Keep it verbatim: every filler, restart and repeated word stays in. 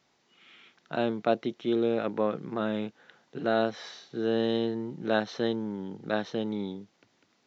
I am particular about my Lasagne